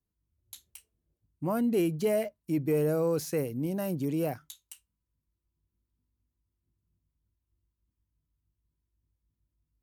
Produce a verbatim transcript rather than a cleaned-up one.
Monday jẹ́ ìbẹ̀rẹ̀ ọ̀sẹ̀ ní Nàìjíríà.